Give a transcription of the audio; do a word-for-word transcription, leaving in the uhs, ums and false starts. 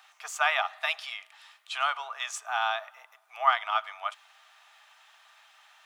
Kaseya, thank you. Chernobyl is uh, Morag and I have been watching.